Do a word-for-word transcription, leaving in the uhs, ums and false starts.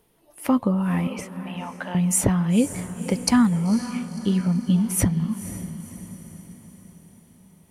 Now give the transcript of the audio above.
Fogo eyes may occur inside the tunnel even in summer.